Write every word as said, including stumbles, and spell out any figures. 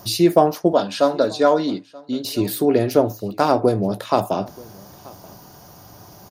西方出版商的交易引起苏联政府大规模挞伐。